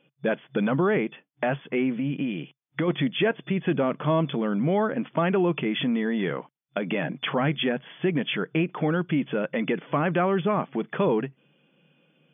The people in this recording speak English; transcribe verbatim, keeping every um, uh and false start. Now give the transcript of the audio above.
That's the number eight, S A V E. Go to jets pizza dot com to learn more and find a location near you. Again, try Jet's signature eight-corner pizza and get five dollars off with code